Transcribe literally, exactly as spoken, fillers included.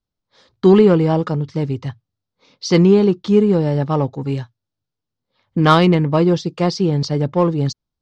Tuli oli alkanut levitä. Se nieli kirjoja ja valokuvia. Nainen vajosi käsiensä ja polviensa